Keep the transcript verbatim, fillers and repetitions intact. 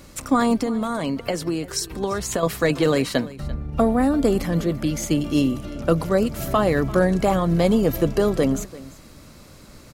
client in mind as we explore self-regulation. Around eight hundred B C E, a great fire burned down many of the buildings